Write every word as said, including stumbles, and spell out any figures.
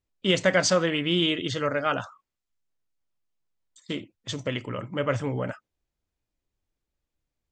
y está cansado de vivir y se lo regala. Sí, es un peliculón, me parece muy buena.